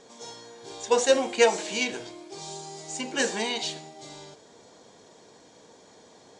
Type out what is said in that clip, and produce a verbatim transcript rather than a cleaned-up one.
Se você não quer um filho, simplesmente